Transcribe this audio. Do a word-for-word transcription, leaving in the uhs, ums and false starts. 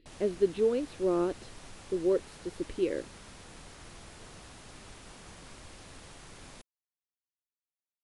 As the joints rot, the warts disappear.